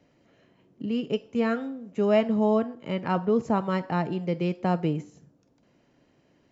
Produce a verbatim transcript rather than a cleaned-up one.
Lee Ek Tieng Joan Hon and Abdul Samad are in the database